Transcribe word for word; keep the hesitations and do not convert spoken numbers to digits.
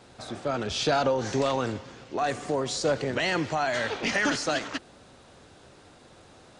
We found a shadow-dwelling, life-force-sucking vampire parasite.